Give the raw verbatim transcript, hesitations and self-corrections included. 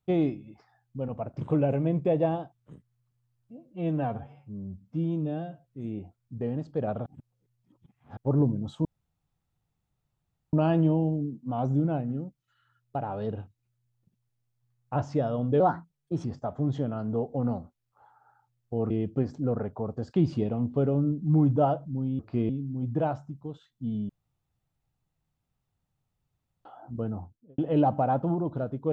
que, bueno, particularmente allá en Argentina eh, deben esperar por lo menos un, un año, más de un año, para ver hacia dónde va y si está funcionando o no. Porque pues, los recortes que hicieron fueron muy, da, muy, que, muy drásticos y, bueno, el, el aparato burocrático